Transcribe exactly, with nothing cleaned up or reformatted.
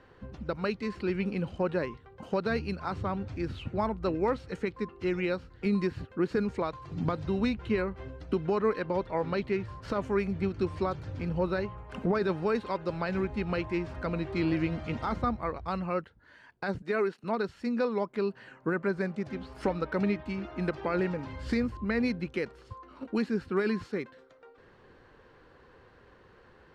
The Meiteis living in Hojai. Hojai in Assam is one of the worst affected areas in this recent flood. But do we care to bother about our Meiteis suffering due to flood in Hojai? Why the voice of the minority Meiteis community living in Assam are unheard, as there is not a single local representative from the community in the parliament since many decades, which is really sad.